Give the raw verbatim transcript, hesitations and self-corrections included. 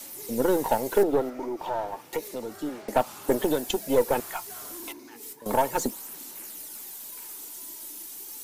เรื่องของเครื่องยนต์ Blue Core Technology นะครับเป็นเครื่องยนต์ชุดเดียวกันกับหนึ่งร้อยห้าสิบ